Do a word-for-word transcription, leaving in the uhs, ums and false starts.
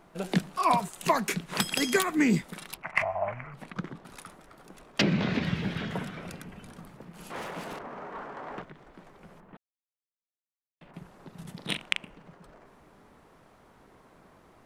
Oh, fuck! They got me!